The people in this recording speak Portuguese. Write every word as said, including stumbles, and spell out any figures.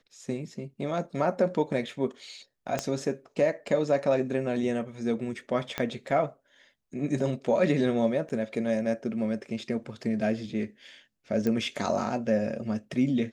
Sim, sim. E ma- mata um pouco, né? Tipo, ah, se você quer, quer usar aquela adrenalina pra fazer algum esporte radical, e não pode ali no momento, né? Porque não é, não é todo momento que a gente tem a oportunidade de fazer uma escalada, uma trilha.